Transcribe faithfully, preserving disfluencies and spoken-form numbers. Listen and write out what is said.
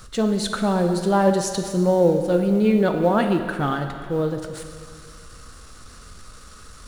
Johnny's cry was loudest of them all, though he knew not why he cried, poor little